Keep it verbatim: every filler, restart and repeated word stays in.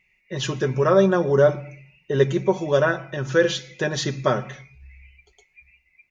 En su temporada inaugural, el equipo jugará en First Tennessee Park.